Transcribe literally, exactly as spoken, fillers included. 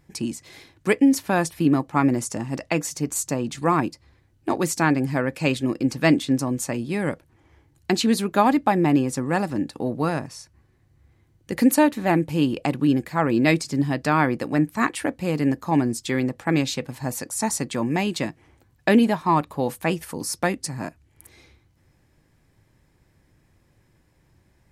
Britain's first female Prime Minister had exited stage right, notwithstanding her occasional interventions on, say, Europe, and she was regarded by many as irrelevant or worse. The Conservative M P Edwina Currie noted in her diary that when Thatcher appeared in the Commons during the premiership of her successor John Major, only the hardcore faithful spoke to her.